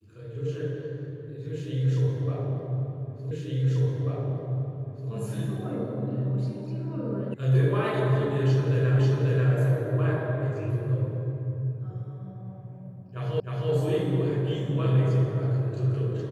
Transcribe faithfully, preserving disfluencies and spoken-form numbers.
可就是，也就是一个首都吧，这是一个首都吧，所以其实会有对，我是听说有人呃，对，瓜州这边是在两是在两百三十五万美金左右。哦。然后然后所以如果还低于五万美金的话，可能就更